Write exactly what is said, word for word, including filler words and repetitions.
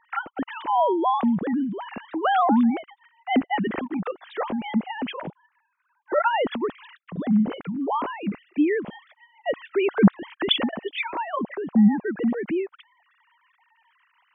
Well, and evidently both strong and agile. Her eyes were splendid, wide, fearless, as free from suspicion as a child who has never been rebuked.